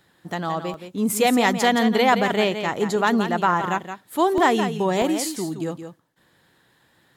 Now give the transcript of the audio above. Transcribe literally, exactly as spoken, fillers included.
Insieme a Gianandrea Barreca e Giovanni La Barra fonda il Boeri Studio.